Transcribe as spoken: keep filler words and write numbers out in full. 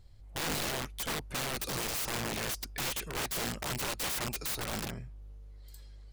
Also, two periods of the same list, each written under a different pseudonym.